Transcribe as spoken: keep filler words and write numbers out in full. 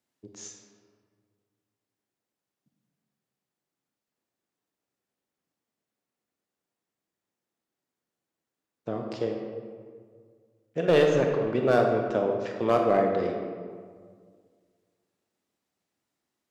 It's tá ok. Beleza, combinado então. Fico no aguardo aí.